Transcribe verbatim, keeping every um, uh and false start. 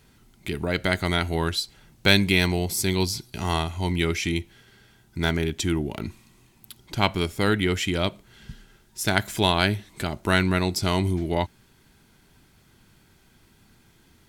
get right back on that horse. Ben Gamble singles uh, home Yoshi, and that made it two to one. Top of the third, Yoshi up. Sack fly got Brian Reynolds home, who walked